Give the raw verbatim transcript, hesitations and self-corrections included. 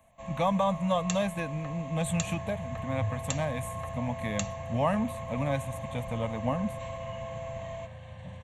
Gunbound no, no, es de, no es un shooter en primera persona, es como que Worms. ¿Alguna vez escuchaste hablar de Worms?